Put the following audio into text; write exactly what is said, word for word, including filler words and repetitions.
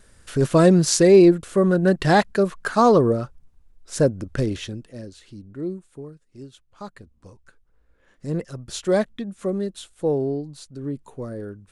"If I'm saved from an attack of cholera," said the patient as he drew forth his pocketbook and abstracted from its folds the required